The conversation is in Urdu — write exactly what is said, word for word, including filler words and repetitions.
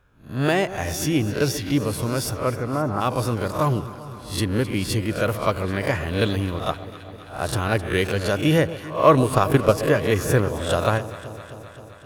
میں ایسی انٹر سٹی بسوں میں سفر کرنا ناپسند کرتا ہوں جن میں پیچھے کی طرف پکڑنے کا ہینڈل نہیں ہوتا۔ اچانک بریک لگ جاتی ہے اور مسافر بس کے اگلے حصے میں پہنچ جاتا ہے۔